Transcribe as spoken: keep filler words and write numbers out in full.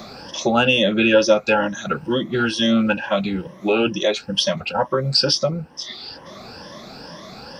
plenty of videos out there on how to root your Zoom and how to load the ice cream sandwich operating system.